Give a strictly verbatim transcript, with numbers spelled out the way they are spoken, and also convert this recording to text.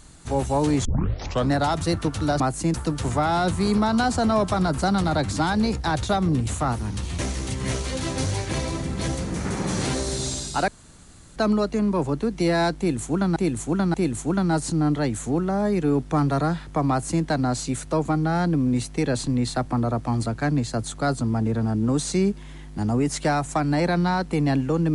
Vaovao izy Ranerab zay tompo lasinty tompo vavy manasa anao ampanajana narak'izany hatramin'ny farany. Araka tamin'ny lohatenim-baovao teo dia telo volana telo volana telo volana sy nandray vola ireo mpandraraha mpamatsentana sy fitaovana ny ministera sy ny sampandraram-panjakana Isatsokajy manerana ny nosy nanao hetsika fanairana teny anoloany